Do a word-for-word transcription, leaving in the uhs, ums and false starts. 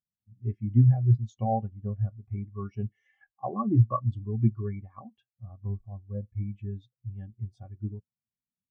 if you do have this installed and you don't have the paid version, a lot of these buttons will be grayed out, uh, both on web pages and inside of Google.